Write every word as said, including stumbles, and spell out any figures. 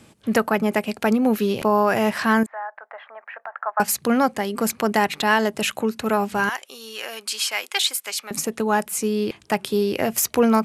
Dokładnie tak jak pani mówi, bo Hanza to też nieprzypadkowa wspólnota i gospodarcza, ale też kulturowa i dzisiaj też jesteśmy w sytuacji takiej wspólnoty